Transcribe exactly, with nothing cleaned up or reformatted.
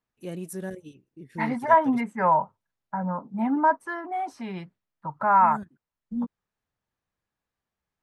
やりづらいや雰囲りづらいん気だったりしですよ。あの、年末年始とか、はい。うん。